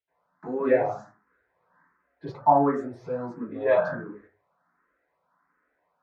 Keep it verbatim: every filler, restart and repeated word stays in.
boys. Yeah. Just always in sales mode yeah. too.